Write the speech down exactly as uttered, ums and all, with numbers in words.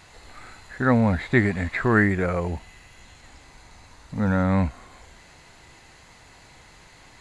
Sure don't want to stick it in a tree though. You know.